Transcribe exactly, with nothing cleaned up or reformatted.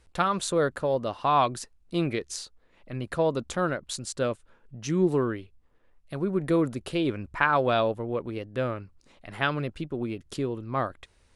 Tom Sawyer called the hogs ingots, and he called the turnips and stuff jewelry. And we would go to the cave and powwow over what we had done, and how many people we had killed and marked.